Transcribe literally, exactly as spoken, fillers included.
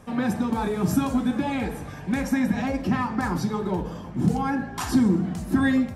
Don't mess nobody else up with the dance. Next thing is the eight count bounce. You're gonna go one, two, three.